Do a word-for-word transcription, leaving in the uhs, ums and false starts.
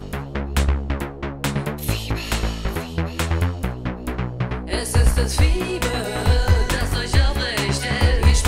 Es ist das Fieber.